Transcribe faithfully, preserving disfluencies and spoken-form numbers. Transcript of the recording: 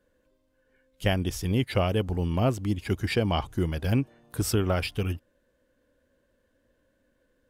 Kendisini çare bulunmaz bir çöküşe mahkum eden kısırlaştırıcı